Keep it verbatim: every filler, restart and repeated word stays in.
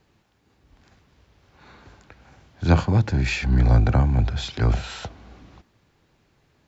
захватывающая мелодрама до слез.